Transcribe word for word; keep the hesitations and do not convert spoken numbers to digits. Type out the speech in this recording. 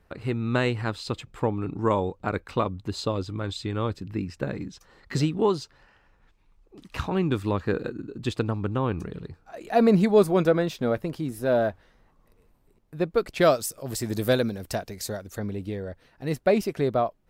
he may have such a prominent role at a club the size of Manchester United these days, because he was kind of like a just a number nine, really. I mean, he was one-dimensional. I think he's... Uh, the book charts, obviously, the development of tactics throughout the Premier League era, and it's basically about